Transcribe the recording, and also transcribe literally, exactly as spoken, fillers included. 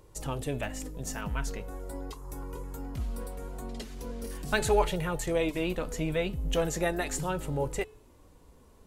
It's time to invest in sound masking. Thanks for watching how to A V dot T V. Join us again next time for more tips.